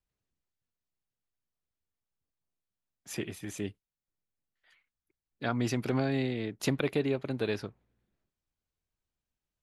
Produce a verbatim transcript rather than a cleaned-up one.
Sí, sí, sí. A mí siempre me, siempre he querido aprender eso.